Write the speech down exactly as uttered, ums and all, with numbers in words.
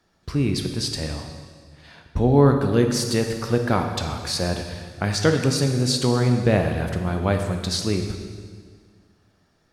pleased with this tale. Poor Gligstith Clickoptok said, I started listening to this story in bed after my wife went to sleep.